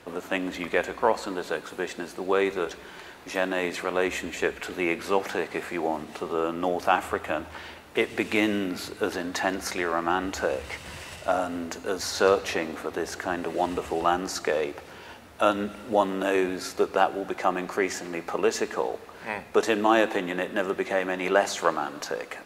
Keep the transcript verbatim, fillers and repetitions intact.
One of the things you get across in this exhibition is the way that Genet's relationship to the exotic, if you want, to the North African, it begins as intensely romantic and as searching for this kind of wonderful landscape. And one knows that that will become increasingly political. Mm. But in my opinion, it never became any less romantic.